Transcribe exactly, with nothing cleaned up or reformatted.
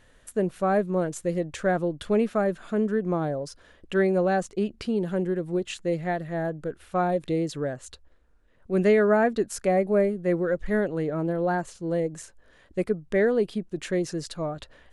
Than five months they had traveled twenty-five hundred miles, during the last eighteen hundred of which they had had but five days' rest. When they arrived at Skagway, they were apparently on their last legs. They could barely keep the traces taut,